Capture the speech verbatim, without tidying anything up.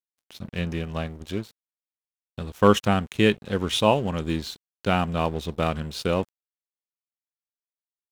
some Indian languages. Now, the first time Kit ever saw one of these dime novels about himself,